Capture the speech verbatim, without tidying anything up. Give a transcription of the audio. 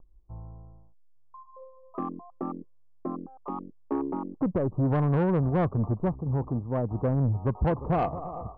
Good day to you one and all, and welcome to Justin Hawkins Rides Again, the podcast.